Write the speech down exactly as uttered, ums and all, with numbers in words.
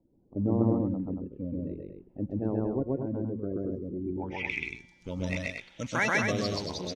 annoying number candidate, and tell what kind of progress he or she will make. When Franklin does